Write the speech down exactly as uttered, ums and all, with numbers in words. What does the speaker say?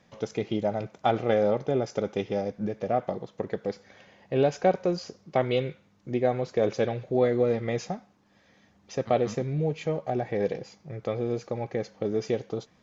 que giran al- alrededor de la estrategia de, de Terápagos, porque pues en las cartas también digamos que al ser un juego de mesa se Ujú. parece mucho al ajedrez, entonces es como que después de ciertos